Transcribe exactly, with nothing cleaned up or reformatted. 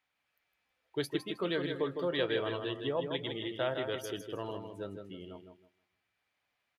Questi piccoli agricoltori avevano degli obblighi militari verso il trono bizantino.